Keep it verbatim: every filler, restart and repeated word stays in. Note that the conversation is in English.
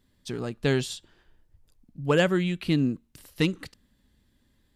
Or like there's whatever you can think